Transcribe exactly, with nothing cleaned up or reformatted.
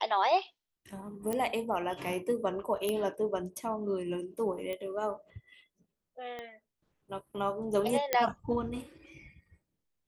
đã nói ấy. Đó, với lại em bảo là cái tư vấn của em là tư vấn cho người lớn tuổi đấy đúng không? Ừ. Nó nó cũng giống Thế như là khuôn ấy.